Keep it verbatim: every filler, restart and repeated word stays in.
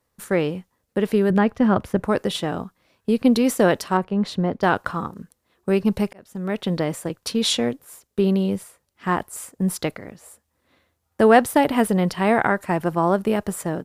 free, but if you would like to help support the show, you can do so at talking schmidt dot com, where you can pick up some merchandise like t-shirts, beanies, hats, and stickers. The website has an entire archive of all of the episodes,